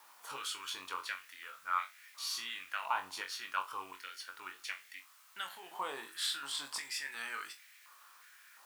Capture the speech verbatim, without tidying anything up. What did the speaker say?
特殊性就降低了，那吸引到案件、吸引到客户的程度也降低。那会不会是不是进线人有